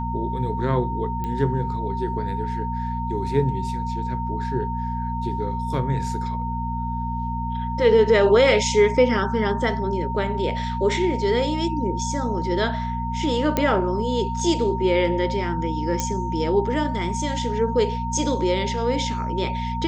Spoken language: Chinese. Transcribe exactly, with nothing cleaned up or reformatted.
我我不知道我您认不认可我这个观点，就是有些女性其实她不是这个换位思考的。对对对，我也是非常非常赞同你的观点。我甚至觉得，因为女性，我觉得是一个比较容易嫉妒别人的这样的一个性别。我不知道男性是不是会嫉妒别人稍微少一点。